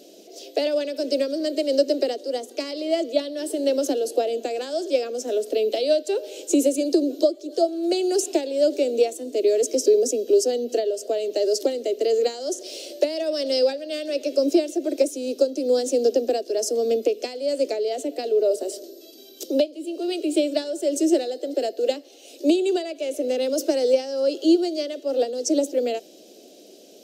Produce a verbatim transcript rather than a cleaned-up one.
Pero bueno, continuamos manteniendo temperaturas cálidas, ya no ascendemos a los cuarenta grados, llegamos a los treinta y ocho. Sí se siente un poquito menos cálido que en días anteriores, que estuvimos incluso entre los cuarenta y dos, cuarenta y tres grados. Pero bueno, de igual manera no hay que confiarse porque sí continúan siendo temperaturas sumamente cálidas, de cálidas a calurosas. veinticinco y veintiséis grados Celsius será la temperatura mínima a la que descenderemos para el día de hoy y mañana por la noche las primeras